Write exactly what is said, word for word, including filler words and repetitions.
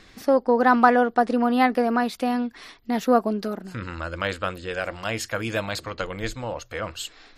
co gran valor patrimonial que ademais ten na súa contorna. Mm, ademais, van lle dar máis cabida, máis protagonismo aos peóns.